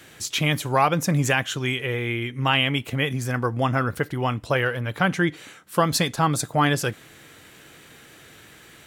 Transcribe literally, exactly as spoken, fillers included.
It's Chance Robinson. He's actually a Miami commit. He's the number one hundred fifty-one player in the country from Saint Thomas Aquinas.